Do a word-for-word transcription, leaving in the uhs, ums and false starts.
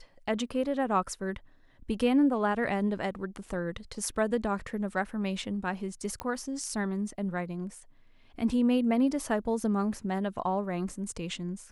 educated at Oxford, began in the latter end of Edward the Third to spread the doctrine of Reformation by his discourses, sermons, and writings, and he made many disciples amongst men of all ranks and stations.